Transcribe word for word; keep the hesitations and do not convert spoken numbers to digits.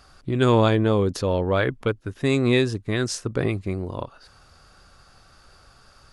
You know, I know it's all right, but the thing is against the banking laws.